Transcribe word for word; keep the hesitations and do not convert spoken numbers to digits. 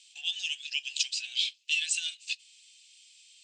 Babam da Robin'i çok sever. Bir mesela